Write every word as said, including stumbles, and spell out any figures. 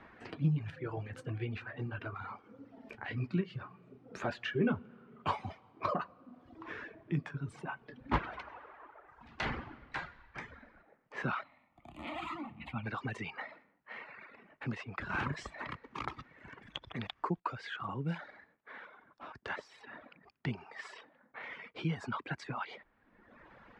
Die Linienführung jetzt ein wenig verändert, aber eigentlich ja, fast schöner. Oh, interessant. So, jetzt wollen wir doch mal sehen. Ein bisschen Gras, eine Kokosschraube. Oh, das Dings. Hier ist noch Platz für euch.